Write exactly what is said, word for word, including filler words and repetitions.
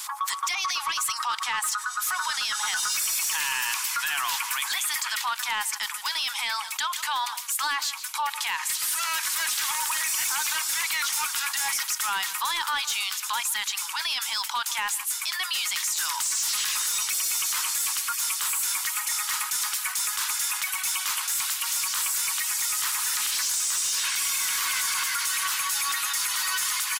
The Daily Racing Podcast from William Hill. And they're off. Listen to the podcast at williamhill.com slash podcast. Third festival win and the biggest one today. Subscribe via iTunes by searching William Hill Podcasts in the music store.